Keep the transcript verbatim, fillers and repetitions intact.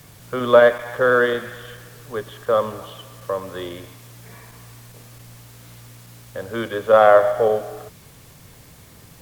who lack courage which comes from thee, and who desire hope